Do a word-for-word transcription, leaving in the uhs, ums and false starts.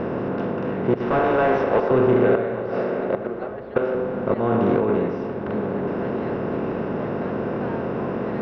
His funny lines also hit the among the audience.